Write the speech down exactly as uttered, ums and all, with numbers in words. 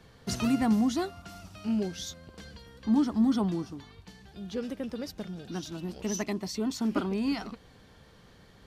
Escollir de musa? Mus. Mus, mus o muso? Jo em decanto més per mus. Doncs les meves decantacions són per mi...